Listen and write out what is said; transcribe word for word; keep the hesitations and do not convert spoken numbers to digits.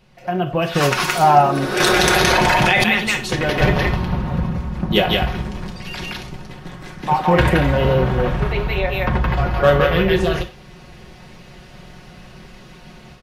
And the bushes. Um, Magnet. To go get it. Yeah, yeah. It's forty-two meters. Right, we're in this.